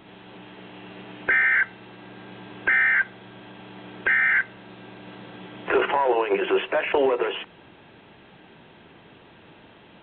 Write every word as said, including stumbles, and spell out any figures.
The following is a special weather